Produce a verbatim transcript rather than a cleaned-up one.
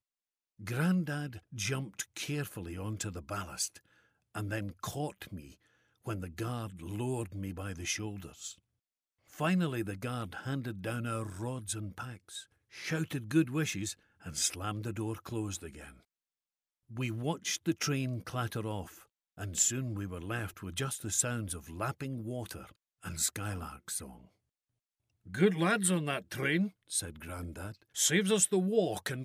Grandad jumped carefully onto the ballast and then caught me when the guard lowered me by the shoulders. Finally the guard handed down our rods and packs, shouted good wishes, and slammed the door closed again. We watched the train clatter off, and soon we were left with just the sounds of lapping water and skylark song. "Good lads on that train," said Grandad. "Saves us the walk and